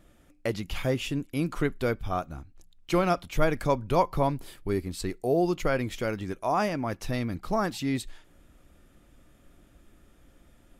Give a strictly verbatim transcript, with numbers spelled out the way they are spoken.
Education in Crypto partner. Join up to trader cobb dot com where you can see all the trading strategy that I and my team and clients use